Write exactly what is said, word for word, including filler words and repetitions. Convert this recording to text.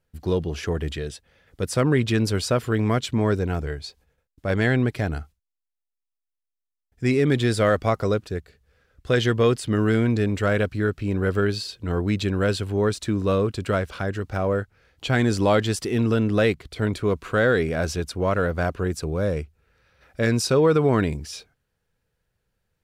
of global shortages, but some regions are suffering much more than others. By Maren McKenna. The images are apocalyptic. Pleasure boats marooned in dried-up European rivers, Norwegian reservoirs too low to drive hydropower, China's largest inland lake turned to a prairie as its water evaporates away. And so are the warnings.